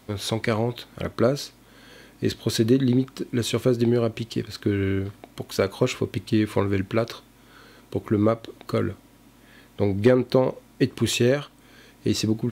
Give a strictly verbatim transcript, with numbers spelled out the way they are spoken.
cent quarante à la place. Et ce procédé limite la surface des murs à piquer, parce que pour que ça accroche, il faut piquer, faut enlever le plâtre pour que le map colle. Donc gain de temps et de poussière, et c'est beaucoup